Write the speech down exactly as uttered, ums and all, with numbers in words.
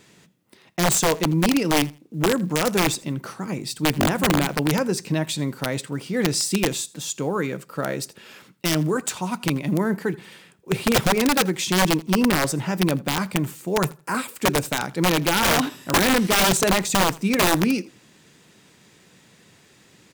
And so immediately, we're brothers in Christ. We've never met, but we have this connection in Christ. We're here to see us, the story of Christ. And we're talking and we're encouraged. We ended up exchanging emails and having a back and forth after the fact. I mean, a guy, a random guy who sat next to him in the theater, we...